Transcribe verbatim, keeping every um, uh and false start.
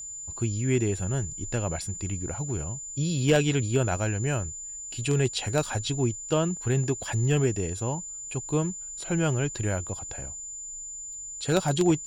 그 이유에 대해서는 이따가 말씀드리기로 하고요. 이 이야기를 이어나가려면 기존에 제가 가지고 있던 브랜드 관념에 대해서 조금 설명을 드려야 할 것 같아요. 제가 가지고 있던